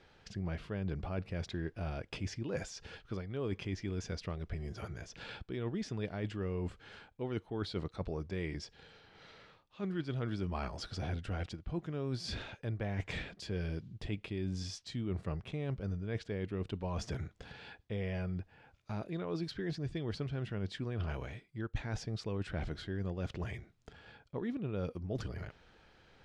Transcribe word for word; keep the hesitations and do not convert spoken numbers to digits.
my friend and podcaster uh, Casey Liss, because I know that Casey Liss has strong opinions on this. But, you know, recently I drove over the course of a couple of days hundreds and hundreds of miles because I had to drive to the Poconos and back to take kids to and from camp. And then the next day I drove to Boston. And Uh, you know, I was experiencing the thing where sometimes you're on a two-lane highway, you're passing slower traffic, so you're in the left lane, or even in a multi-lane highway.